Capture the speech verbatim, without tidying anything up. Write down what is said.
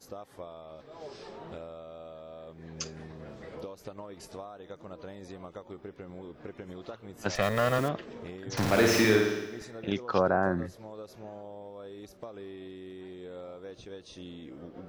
Stafa e, dosta novih stvari kako na treninzima, kako i u pripremi, pripremi utakmica. O sea, no, no, no. Es parecido el Corán. Da smo, da smo ovaj, ispali veći, veći u